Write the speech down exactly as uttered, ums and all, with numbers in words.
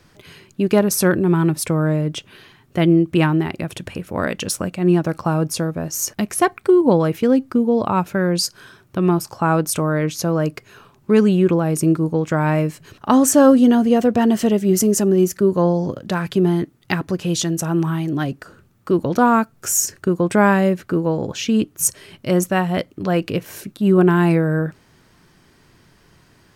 You get a certain amount of storage. Then beyond that, you have to pay for it, just like any other cloud service, except Google. I feel like Google offers the most cloud storage. So like really utilizing Google Drive. Also, you know, the other benefit of using some of these Google document applications online, like Google Docs, Google Drive, Google Sheets, is that like if you and I are